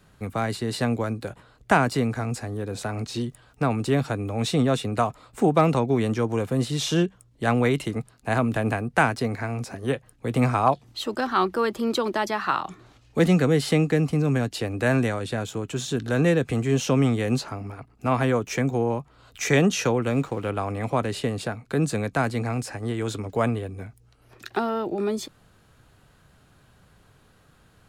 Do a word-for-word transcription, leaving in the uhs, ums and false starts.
引发一些相关的大健康产业的商机。那我们今天很荣幸邀请到富邦投顾研究部的分析师杨维婷来和我们谈谈大健康产业。维婷好。鼠哥好，各位听众大家好。维婷可不可以先跟听众朋友简单聊一下说，就是人类的平均寿命延长嘛，然后还有全国全球人口的老年化的现象跟整个大健康产业有什么关联呢？呃，我们